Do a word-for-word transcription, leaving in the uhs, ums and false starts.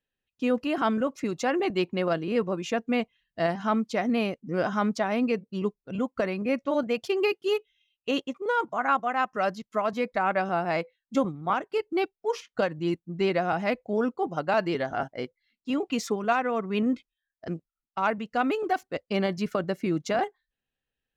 क्योंकि हम लोग फ्यूचर में देखने वाली है, भविष्य में अ, हम चाहने हम चाहेंगे लुक लुक करेंगे तो देखेंगे कि ये इतना बड़ा-बड़ा प्रोजे प्रोजेक्ट आ रहा है, जो मार्केट ने पुश कर दे दे रहा है, कोल को भगा दे रहा है। क्योंकि सोलर और wind a, are becoming the फ एनर्जी फॉर द फ्यूचर